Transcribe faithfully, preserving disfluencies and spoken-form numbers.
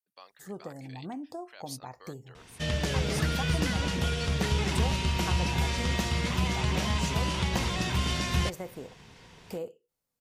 Fruto del momento compartido. Es decir, que